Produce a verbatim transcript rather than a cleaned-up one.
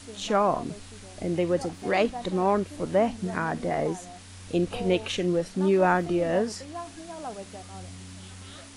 charm, and there was a great demand for that nowadays in connection with new ideas.